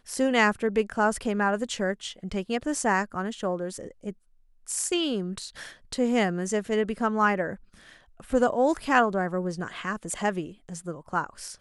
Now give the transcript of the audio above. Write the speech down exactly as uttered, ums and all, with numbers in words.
Soon after, Big Klaus came out of the church, and taking up the sack on his shoulders, it, it seemed to him as if it had become lighter, for the old cattle driver was not half as heavy as Little Klaus.